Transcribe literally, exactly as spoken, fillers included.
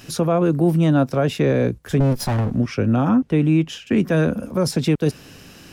stosowały głównie na trasie Krynica-Muszyna, Tylicz, czyli te, w zasadzie to jest